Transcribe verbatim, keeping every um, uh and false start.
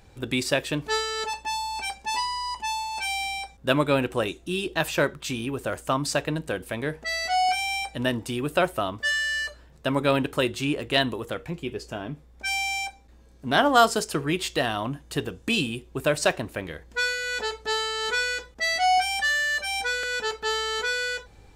the B section. Then we're going to play E, F sharp, G with our thumb, second and third finger, and then D with our thumb. Then we're going to play G again, but with our pinky this time. And that allows us to reach down to the B with our second finger.